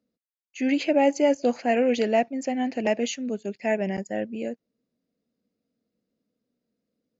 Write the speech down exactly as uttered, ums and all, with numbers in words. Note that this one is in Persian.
جوری که بعضی از دخترا رژ لب میزنن تا لبشون بزرگتر به نظر بیاد.